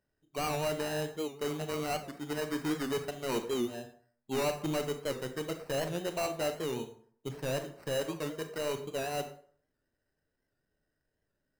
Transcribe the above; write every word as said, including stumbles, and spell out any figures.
गाँव वाले हैं तो कहीं ना कहीं आप किसी न किसी रिलेशन में होते ही हैं, वो आपकी मदद कर सकते। बट शहर में जब आप जाते हो तो शहर शहरी कल्चर क्या हो चुका है आज